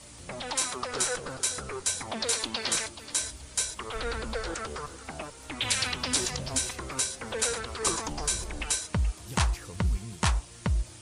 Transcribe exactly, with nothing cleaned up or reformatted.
要成为你，